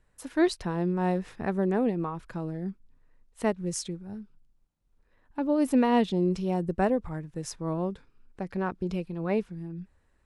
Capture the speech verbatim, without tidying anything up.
It's the first time I've ever known him off-color, said Wistruba. I've always imagined he had the better part of this world that could not be taken away from him.